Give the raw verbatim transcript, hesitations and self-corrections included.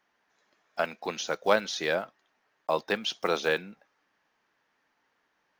En conseqüència, el temps present